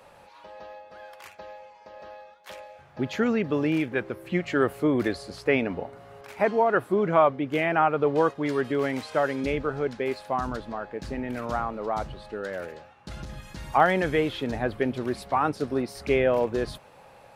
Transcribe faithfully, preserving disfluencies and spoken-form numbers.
We truly believe that the future of food is sustainable. Headwater Food Hub began out of the work we were doing starting neighborhood-based farmers markets in and around the Rochester area. Our innovation has been to responsibly scale this